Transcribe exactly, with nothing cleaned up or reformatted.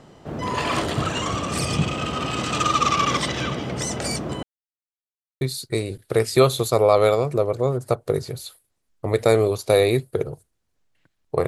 Es eh, precioso, o sea, la verdad, la verdad está precioso. A mí también me gustaría ir, pero bueno.